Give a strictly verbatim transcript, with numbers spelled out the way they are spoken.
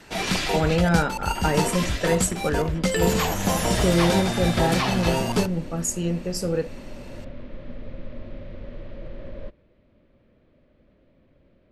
ponen a, a ese estrés psicológico que deben enfrentar cada vez que un paciente, sobre